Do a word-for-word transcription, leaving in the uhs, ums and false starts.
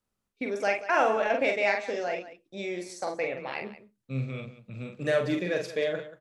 he was like, oh, okay, they actually like used something of mine. Mm-hmm, mm-hmm. Now, do you think that's fair?